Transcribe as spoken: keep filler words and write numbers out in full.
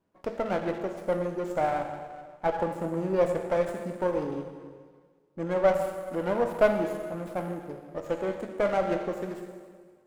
qué tan abiertos están ellos a, a consumir y aceptar ese tipo de, de, nuevas, de nuevos cambios, honestamente. O sea, creo que tan abiertos ellos